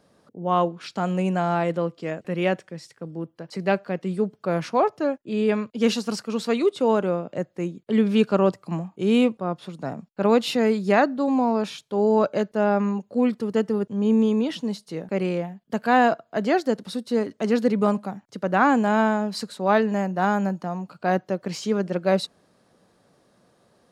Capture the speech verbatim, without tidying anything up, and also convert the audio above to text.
Вау, штаны на айдолке. Это редкость как будто. Всегда какая-то юбка, шорты. И я сейчас расскажу свою теорию этой любви к короткому и пообсуждаем. Короче, я думала, что это культ вот этой вот мимимишности скорее. Такая одежда — это, по сути, одежда ребенка. Типа, да, она сексуальная, да, она там какая-то красивая, дорогая.